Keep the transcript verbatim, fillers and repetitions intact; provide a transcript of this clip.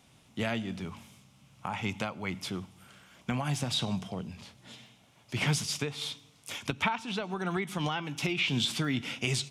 Yeah, you do. I hate that weight too. Now, why is that so important? Because it's this. The passage that we're going to read from Lamentations three is